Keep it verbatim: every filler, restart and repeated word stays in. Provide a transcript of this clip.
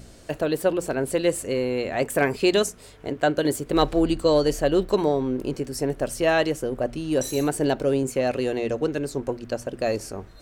establecer los aranceles eh, a extranjeros, en tanto en el sistema público de salud como instituciones terciarias, educativas y demás en la provincia de Río Negro. Cuéntanos un poquito acerca de eso.